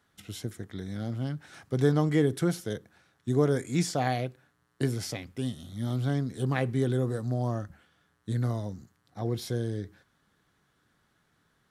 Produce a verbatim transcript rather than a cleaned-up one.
specifically, you know what I'm saying? But then don't get it twisted. You go to the east side, it's the same thing, you know what I'm saying? It might be a little bit more, you know, I would say